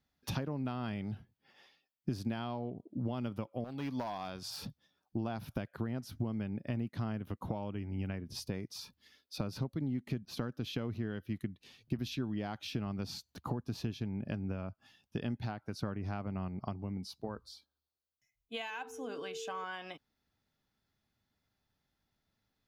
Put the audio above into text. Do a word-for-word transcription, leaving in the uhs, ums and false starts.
Title nine is now one of the only laws left that grants women any kind of equality in the United States. So I was hoping you could start the show here, if you could give us your reaction on this court decision and the the impact that's already having on, on women's sports. Yeah, absolutely, Sean.